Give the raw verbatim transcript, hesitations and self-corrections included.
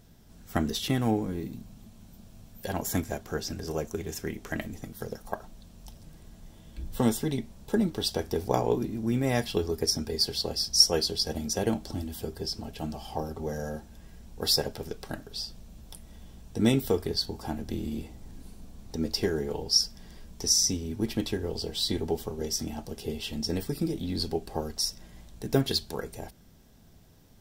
from this channel, I don't think that person is likely to three D print anything for their car. From a three D printing perspective, while we may actually look at some baser slicer settings, I don't plan to focus much on the hardware or setup of the printers. The main focus will kind of be the materials, to see which materials are suitable for racing applications, and if we can get usable parts that don't just break after.